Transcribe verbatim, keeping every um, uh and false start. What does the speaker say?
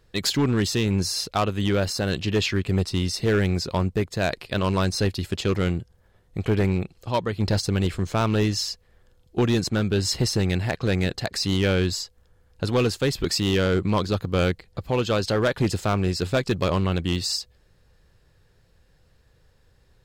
Extraordinary scenes out of the U S Senate Judiciary Committee's hearings on big tech and online safety for children, including heartbreaking testimony from families, audience members hissing and heckling at tech C E Os, as well as Facebook C E O Mark Zuckerberg apologised directly to families affected by online abuse.